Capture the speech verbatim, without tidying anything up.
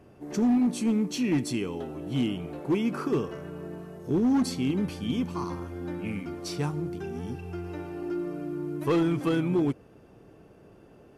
中军置酒饮归客，胡琴琵琶与羌笛，纷纷暮。